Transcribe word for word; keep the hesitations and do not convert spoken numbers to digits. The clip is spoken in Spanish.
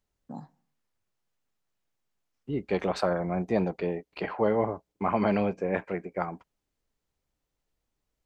No. Y qué clase, no entiendo, qué, qué juegos más o menos ustedes practicaban.